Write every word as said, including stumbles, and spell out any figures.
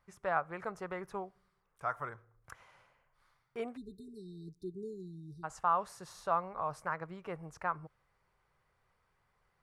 Isberg, velkommen til jer begge to. Tak for det. Inden vi begynder at dykke ned i Haras Farves sæson og snakker weekendens kamp